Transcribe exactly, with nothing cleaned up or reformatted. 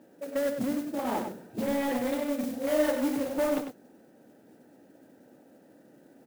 In that two spot, Chad Haynes, yeah, you can work.